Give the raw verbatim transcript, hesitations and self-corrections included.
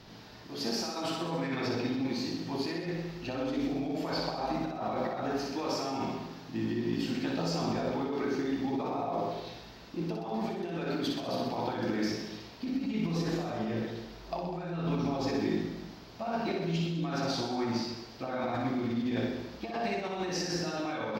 Você sabe os problemas aqui no município. Você já nos informou que faz parte da, da situação de, de sustentação, de apoio ao prefeito Gordalava. Então, aproveitando aqui o espaço do portal de imprensa, que pedido você faria ao governador João Azevedo para que ele destine mais ações, traga mais melhoria, que atenda a uma necessidade maior?